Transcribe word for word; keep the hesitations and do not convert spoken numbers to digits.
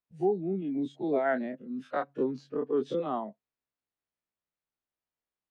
volume muscular, né? Para não ficar tão desproporcional.